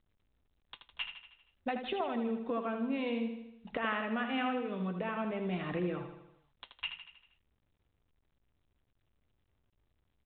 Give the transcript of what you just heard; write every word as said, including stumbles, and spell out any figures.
Laco-ni okoko angec i kare ma en onyomo dakone me aryo.